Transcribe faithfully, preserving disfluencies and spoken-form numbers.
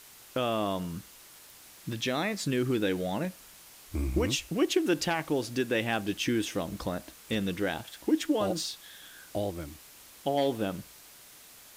um, the Giants knew who they wanted. Mm-hmm. Which which of the tackles did they have to choose from, Clint, in the draft? Which ones? All, all of them. All of them.